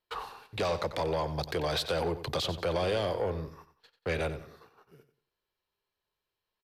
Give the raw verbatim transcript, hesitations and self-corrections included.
jalkapalloammattilaista ja huipputason pelaajaa on meidän